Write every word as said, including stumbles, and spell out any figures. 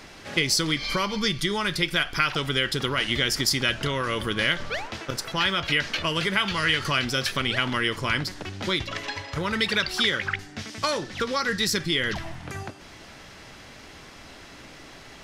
Okay, so we probably do want to take that path over there to the right. You guys can see that door over there. Let's climb up here. Oh, look at how Mario climbs. That's funny how Mario climbs. Wait, I want to make it up here. Oh, the water disappeared.